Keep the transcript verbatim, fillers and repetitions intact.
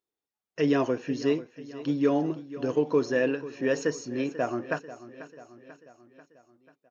Ayant refusé, Guillaume de Rocozels fut assassiné par un partisan.